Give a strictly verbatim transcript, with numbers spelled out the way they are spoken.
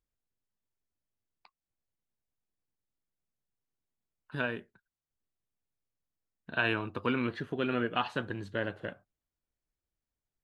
ايوه. ايوه، انت كل ما بتشوفه كل ما بيبقى احسن بالنسبه لك فعلا.